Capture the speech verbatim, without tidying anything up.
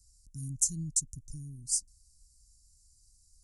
I intend to propose.